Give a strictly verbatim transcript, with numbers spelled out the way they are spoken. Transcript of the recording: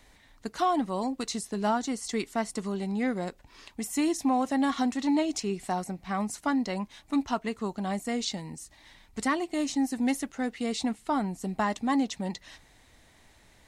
The Carnival, which is the largest street festival in Europe, receives more than one hundred eighty thousand pounds funding from public organisations, but allegations of misappropriation of funds and bad management